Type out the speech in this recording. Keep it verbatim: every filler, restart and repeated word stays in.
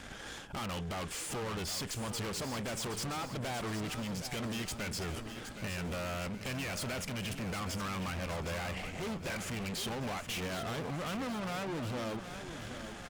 I don't know, about four to six months ago, something like that. So it's not the battery, which means it's going to be expensive. And uh, and yeah, so that's going to just be bouncing around my head all day. I hate that feeling so much. Yeah, I, I remember when I was uh,